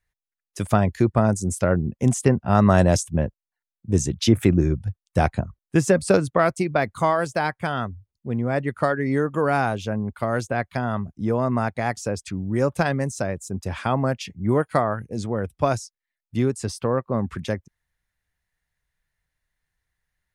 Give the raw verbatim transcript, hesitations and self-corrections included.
To find coupons and start an instant online estimate, visit jiffy lube dot com. This episode is brought to you by cars dot com. When you add your car to your garage on cars dot com, you'll unlock access to real-time insights into how much your car is worth. Plus, view its historical and projected